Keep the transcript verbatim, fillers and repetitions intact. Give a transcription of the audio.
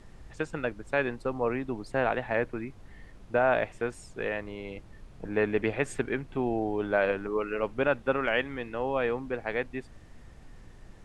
إحساس إنك بتساعد إنسان مريض وبتسهل عليه حياته دي، ده إحساس يعني اللي اللي بيحس بقيمته، اللي اللي ربنا اداله العلم إن هو يقوم بالحاجات دي